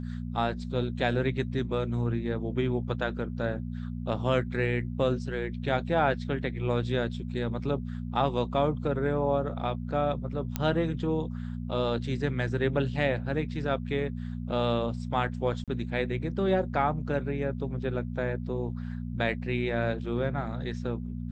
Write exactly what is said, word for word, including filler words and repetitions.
आजकल कैलोरी कितनी बर्न हो रही है वो भी वो पता करता है। हार्ट रेट, पल्स रेट, क्या क्या आजकल टेक्नोलॉजी आ चुकी है। मतलब आप वर्कआउट कर रहे हो और आपका मतलब हर एक जो अ, चीजें मेजरेबल है, हर एक चीज आपके स्मार्ट वॉच पे दिखाई देगी। तो यार काम कर रही है तो मुझे लगता है तो बैटरी या जो है ना ये सब